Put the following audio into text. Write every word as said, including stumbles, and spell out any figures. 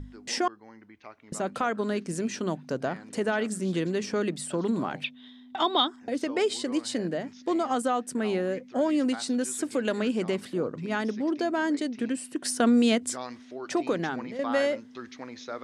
Şu an mesela karbon ayak izim şu noktada, tedarik zincirimde şöyle bir sorun var. Ama işte beş yıl içinde bunu azaltmayı, on yıl içinde sıfırlamayı hedefliyorum. Yani burada bence dürüstlük, samimiyet çok önemli ve